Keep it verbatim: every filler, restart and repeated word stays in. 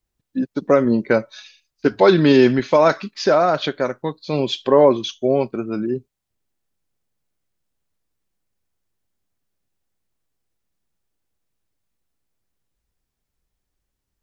Isso para mim, cara. Você pode me, me falar o que que você acha, cara? Quais que são os prós, os contras ali?